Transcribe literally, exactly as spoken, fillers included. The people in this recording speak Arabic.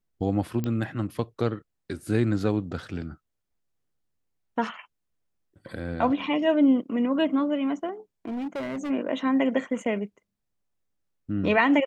هو المفروض ان احنا نفكر ازاي نزود دخلنا. صح. آه. اول حاجه من من وجهه نظري مثلا ان انت لازم يبقاش عندك دخل ثابت، مم. يبقى عندك